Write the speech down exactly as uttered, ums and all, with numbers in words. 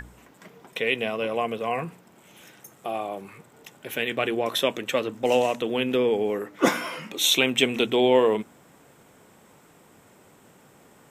Okay, now the alarm is on. Um, if anybody walks up and tries to blow out the window or Slim Jim the door, or